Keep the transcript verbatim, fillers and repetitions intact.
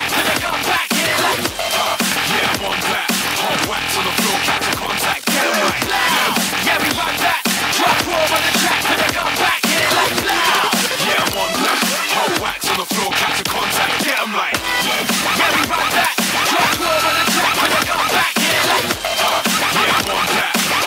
till I come back, get it like uh, yeah, one back, hard wax on the floor, catch the contact, get it right loud. Yeah, we run that, drop form on the track till I come back, get it like loud. Yeah, one back, hard wax on the floor, catch the contact, get them like yeah, we run that, drop form on the track till I come back, get it like uh, yeah, one back.